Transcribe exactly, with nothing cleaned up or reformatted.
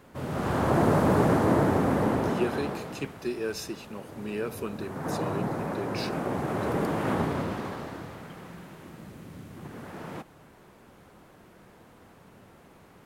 Gierig kippte er sich noch mehr von dem Zeug in den Schlund.